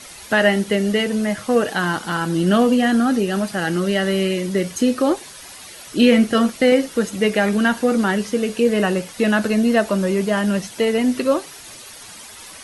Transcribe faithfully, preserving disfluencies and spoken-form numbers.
para entender mejor a, a mi novia, ¿no? Digamos, a la novia de, del chico, y entonces, pues de que de alguna forma a él se le quede la lección aprendida cuando yo ya no esté dentro,